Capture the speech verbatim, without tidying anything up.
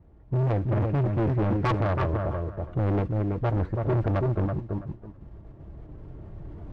Nimen syntyy tasavalta, meille, meille varmasti tuntemattomat.